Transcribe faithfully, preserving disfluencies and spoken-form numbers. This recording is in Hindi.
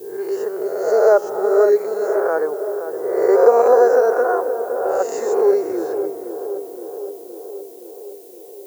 बना रहे हो, एकदम मतलब ऐसा रहता है ना, अच्छी स्टोरी थी उसकी।